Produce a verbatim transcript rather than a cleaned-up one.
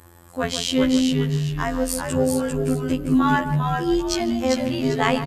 Question. I was told to tick mark each and every like